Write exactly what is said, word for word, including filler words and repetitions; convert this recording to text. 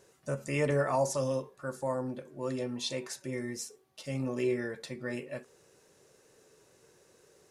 The theatre also performed William Shakespeare's "King Lear" to great effect.